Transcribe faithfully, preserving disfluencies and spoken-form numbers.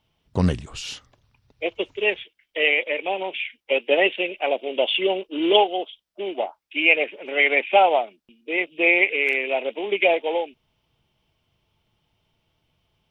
con ellos. Estos tres eh, hermanos pertenecen a la Fundación Logos Cuba, quienes regresaban desde eh, la República de Colombia